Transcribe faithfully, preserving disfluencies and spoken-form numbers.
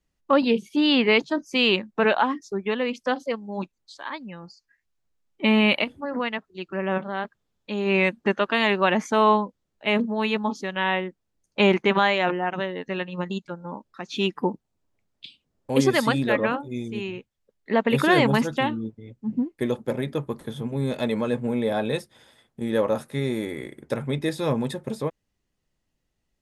Oye, sí, de hecho sí, pero ah, su, yo lo he visto hace muchos años. Eh, es muy buena película, la verdad. Eh, te toca en el corazón, es muy emocional el tema de hablar de- del animalito, ¿no? Hachiko. Eso Oye, sí, la demuestra, verdad ¿no? que Sí, la eso película demuestra demuestra. que, Ujú. que los perritos, pues que son muy animales muy leales, y la verdad es que transmite eso a muchas personas.